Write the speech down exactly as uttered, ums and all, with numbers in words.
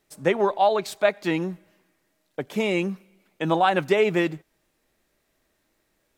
They were all expecting a king in the line of David